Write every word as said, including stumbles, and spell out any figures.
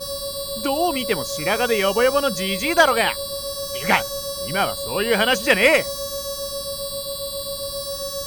どう見ても白髪でヨボヨボのジジイだろが。ていうか今はそういう話じゃねえ。